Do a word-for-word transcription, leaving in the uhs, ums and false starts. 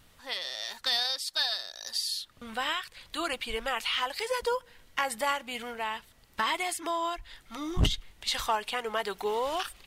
قش قش. اون وقت دور پیرمرد حلقه زد و از در بیرون رفت. بعد از مار موش پیش خارکن اومد و گفت